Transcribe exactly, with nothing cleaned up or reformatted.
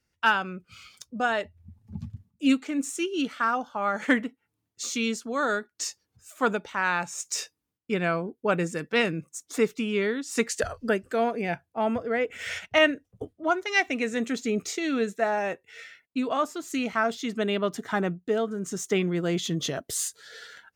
Um, but you can see how hard she's worked for the past, you know, what has it been? fifty years, sixty, like go, yeah, almost right. And one thing I think is interesting too, is that you also see how she's been able to kind of build and sustain relationships.